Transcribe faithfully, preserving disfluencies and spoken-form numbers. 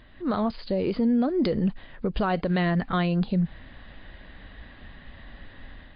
"Master is in London," replied the man, eyeing him.